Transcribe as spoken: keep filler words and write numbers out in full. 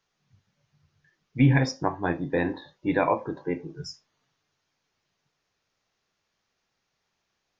Wie heißt noch mal die Band, die da aufgetreten ist?